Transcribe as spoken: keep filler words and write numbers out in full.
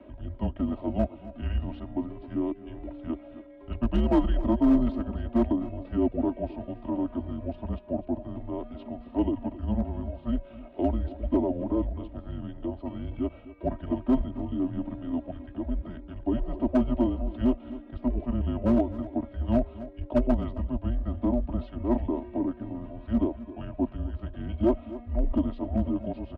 viento que ha dejado heridos en Valencia y Murcia. El P P de Madrid trata de desacreditar la denuncia por acoso contra el alcalde de Móstoles por parte de una exconcejala. El partido lo reduce a una disputa laboral, una especie de venganza de ella, porque el alcalde no le había premiado políticamente. El País destapó ayer la denuncia que esta mujer elevó ante el partido y cómo desde el P P intentaron presionarla para que lo denunciara. Hoy el partido dice que ella nunca les habló de acoso sexual.